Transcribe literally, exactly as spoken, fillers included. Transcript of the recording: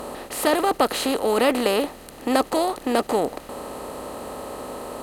सर्व पक्षी ओरडले, नको नको.